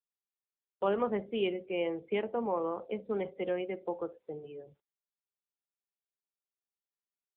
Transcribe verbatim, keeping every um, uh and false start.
Podemos decir que, en cierto modo, es un esteroide poco extendido.